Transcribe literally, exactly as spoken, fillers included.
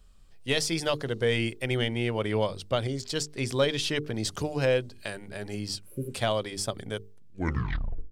Yes, he's not going to be anywhere near what he was, but he's just his leadership and his cool head and, and his physicality is something that